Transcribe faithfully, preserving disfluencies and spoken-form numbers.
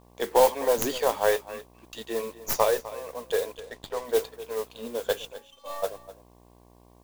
Wir brauchen mehr Sicherheiten, die den Zeiten und der Entwicklung der Technologien Rechnung tragen.